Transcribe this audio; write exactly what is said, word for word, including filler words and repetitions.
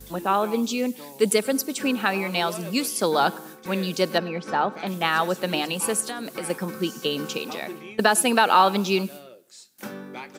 with Olive and June, the difference between how your nails used to look when you did them yourself and now with the Mani system is a complete game changer. The best thing about Olive and June